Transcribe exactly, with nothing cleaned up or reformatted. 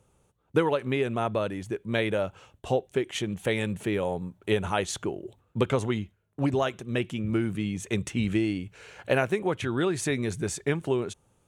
They were like me and my buddies that made a Pulp Fiction fan film in high school because we we liked making movies and T V. And I think what you're really seeing is this influence